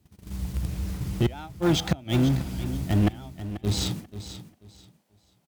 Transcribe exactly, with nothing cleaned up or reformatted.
The hour is coming, and now and is.